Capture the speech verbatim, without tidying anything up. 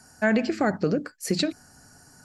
Yerdeki farklılık seçim